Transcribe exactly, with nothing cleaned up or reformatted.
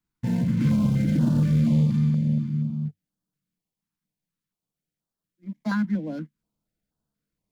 Fabulous.